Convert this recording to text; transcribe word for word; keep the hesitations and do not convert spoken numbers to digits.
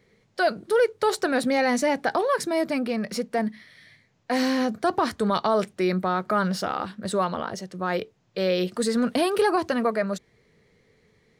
Tuli tuosta myös mieleen se, että ollaanko me jotenkin sitten äh, tapahtuma-alttiimpaa kansaa, me suomalaiset, vai ei? Kun siis mun henkilökohtainen kokemus